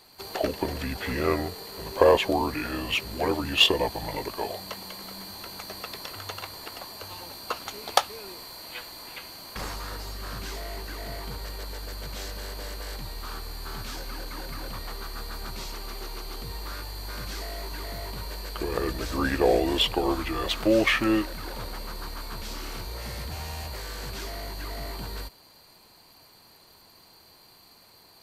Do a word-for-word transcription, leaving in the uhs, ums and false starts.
OpenVPN, and the password is whatever you set up a minute ago. Go ahead and agree to all this garbage ass bullshit.